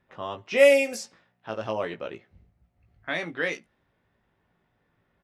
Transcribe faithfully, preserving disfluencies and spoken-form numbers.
com. James, how the hell are you, buddy? I am great.